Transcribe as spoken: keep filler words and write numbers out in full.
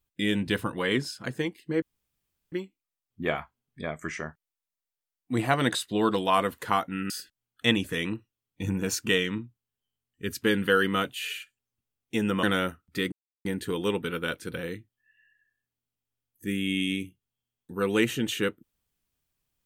in different ways, I think, maybe. Yeah, yeah, for sure. We haven't explored a lot of Cotton's anything in this game. It's been very much in the... I'm going to dig into a little bit of that today. The relationship